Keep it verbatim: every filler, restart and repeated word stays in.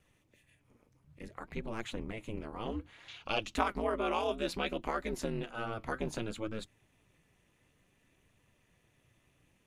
Is, are people actually making their own? Uh, to talk more about all of this, Michael Parkinson, uh, Parkinson is with us.